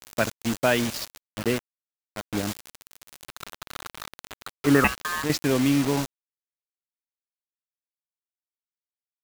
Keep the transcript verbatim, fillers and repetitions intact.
participáis de oración. El Evangelio de este domingo